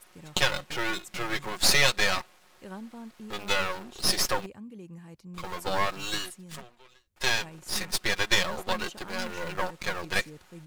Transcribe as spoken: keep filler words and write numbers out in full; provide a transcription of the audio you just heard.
Kan, tror, tror vi kommer få se det under de sista åren? Kommer vara lite, lite sin spelidé och vara lite mer rakare och direkt.